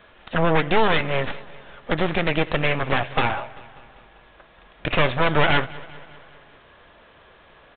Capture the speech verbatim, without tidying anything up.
And what we're doing is we're just going to get the name of that file. Because remember, our